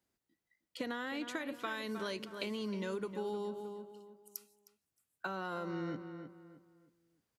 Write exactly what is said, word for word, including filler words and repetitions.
Can I try to find like any notable um